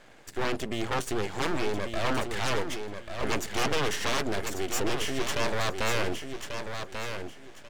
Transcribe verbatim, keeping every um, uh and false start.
is going to be hosting a home game at Alma College against Gilbert Rashad next week, so make sure you travel out there and